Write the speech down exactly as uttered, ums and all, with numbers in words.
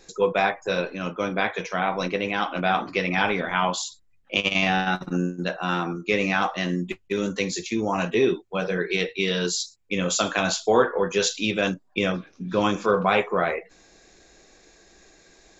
go back to, you know, going back to traveling, getting out and about and getting out of your house and um, getting out and doing things that you want to do, whether it is, you know, some kind of sport or just even, you know, going for a bike ride.